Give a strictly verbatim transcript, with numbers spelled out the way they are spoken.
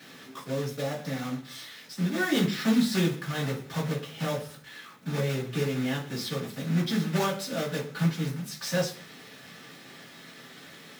Close that down. So the very intrusive kind of public health way of getting at this sort of thing, which is what uh, the countries that successfully